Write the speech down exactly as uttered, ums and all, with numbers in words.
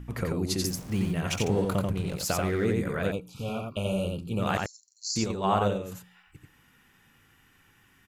Aramco, which is the national oil company of Saudi Arabia, right? Yeah. And, you know, I see a lot of